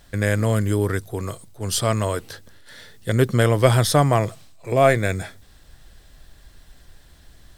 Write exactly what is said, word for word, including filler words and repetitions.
menee noin juuri kuin kun sanoit. Ja nyt meillä on vähän samanlainen